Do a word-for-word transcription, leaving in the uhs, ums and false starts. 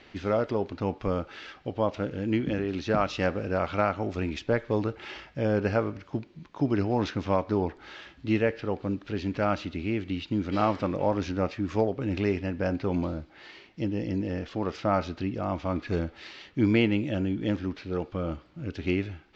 Vooruitlopend op, uh, op wat we nu in realisatie hebben, daar graag over in gesprek wilden. Uh, daar hebben we de koe, koe bij de horens gevat door direct erop een presentatie te geven. Die is nu vanavond aan de orde, zodat u volop in de gelegenheid bent om, uh, in de, in, uh, voordat fase drie aanvangt, uh, uw mening en uw invloed erop uh, te geven.